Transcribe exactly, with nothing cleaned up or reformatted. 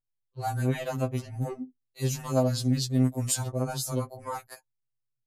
La Nevera de Bellmunt és una de les més ben conservades de la comarca.